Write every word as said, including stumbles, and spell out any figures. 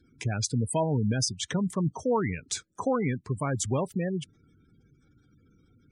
And the following message come from Corient. Corient provides wealth management.